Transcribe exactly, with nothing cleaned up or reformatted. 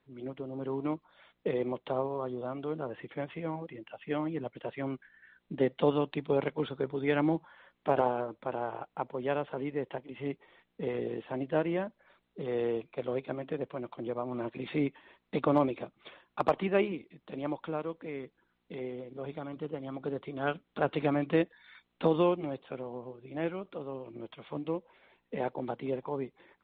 minuto número uno eh, hemos estado ayudando en la descifración, orientación y en la prestación de todo tipo de recursos que pudiéramos para, para apoyar a salir de esta crisis eh, sanitaria, eh, que lógicamente después nos conlleva una crisis económica. A partir de ahí teníamos claro que eh, lógicamente teníamos que destinar prácticamente todo nuestro dinero, todos nuestros fondos eh, a combatir el COVID.